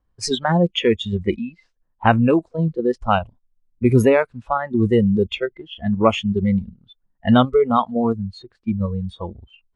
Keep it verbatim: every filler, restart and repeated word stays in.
The schismatic churches of the East have no claim to this title, because they are confined within the Turkish and Russian dominions, and number not more than sixty million souls.